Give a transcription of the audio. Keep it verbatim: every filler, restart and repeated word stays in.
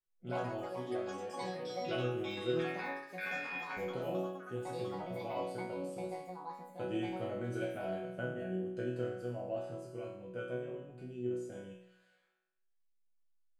ラの日やね、ラのنزلت ينزل مع أربعة وستة والسادسة، فدي كنا بننزل إحنا فاهم يعني، والتالتة بننزل مع بعض خمسة كل واحد في منطقة تانية، وممكن يجي بس يعني